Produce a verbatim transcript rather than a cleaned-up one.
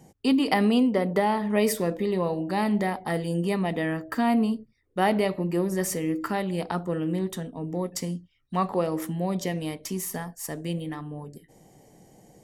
Idi Amin Dada, rais wa pili wa Uganda, aliingia madarakani baada ya kugeuza serikali ya Apollo Milton Obote mwaka wa elfu moja mia tisa sabini na moja.